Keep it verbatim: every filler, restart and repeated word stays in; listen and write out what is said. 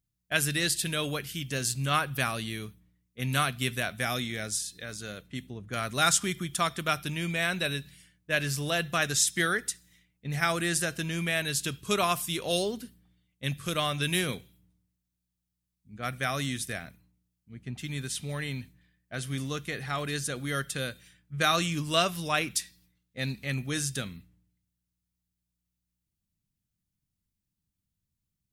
as it is to know what he does not value and not give that value as, as a people of God. Last week we talked about the new man that is, that is led by the Spirit, and how it is that the new man is to put off the old and put on the new. And God values that. We continue this morning as we look at how it is that we are to value love, light, and, and wisdom.